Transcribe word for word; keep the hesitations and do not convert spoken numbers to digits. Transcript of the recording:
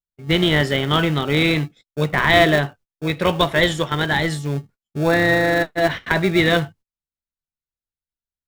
الدنيا زي ناري نارين وتعالى ويتربى في عزه حماده عزه وحبيبي ده